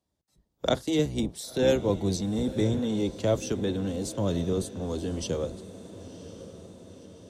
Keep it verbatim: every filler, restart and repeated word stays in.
وقتی یک هیپستر با گزینه‌ای بین یک کفش بدون اسم آدیداس مواجه می‌شود